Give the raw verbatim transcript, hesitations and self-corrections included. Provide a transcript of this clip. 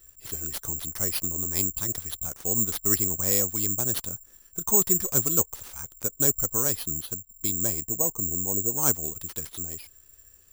His earnest concentration on the main plank of his platform, the spiriting away of William Bannister, had caused him to overlook the fact that no preparations had been made to welcome him on his arrival at his destination.